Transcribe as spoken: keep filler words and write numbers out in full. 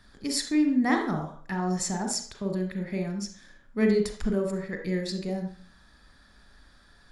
"You scream now?" Alice asked, holding her hands, ready to put over her ears again.